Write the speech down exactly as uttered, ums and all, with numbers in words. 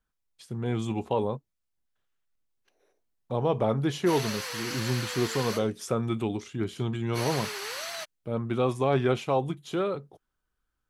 İşte mevzu bu falan. Ama ben de şey oldu mesela uzun bir süre sonra belki sende de olur yaşını bilmiyorum ama ben biraz daha yaş aldıkça